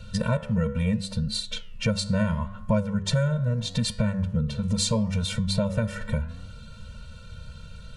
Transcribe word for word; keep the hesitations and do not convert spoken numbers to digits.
is admirably instanced just now by the return and disbandment of the soldiers from South Africa.